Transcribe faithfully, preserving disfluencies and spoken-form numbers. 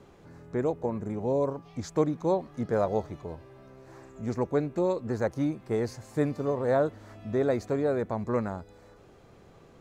pero con rigor histórico y pedagógico. Y os lo cuento desde aquí, que es Centro Real de la Historia de Pamplona.